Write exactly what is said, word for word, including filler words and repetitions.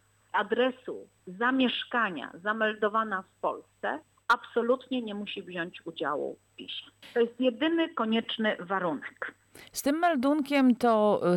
adresu zamieszkania zameldowana w Polsce absolutnie nie musi wziąć udziału w pisie. To jest jedyny konieczny warunek. Z tym meldunkiem to